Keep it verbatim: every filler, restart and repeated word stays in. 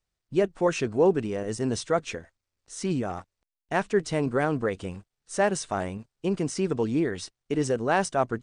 Yet Porsche Guobadia is in the structure. See ya. After ten groundbreaking, satisfying, inconceivable years, it is at last opportune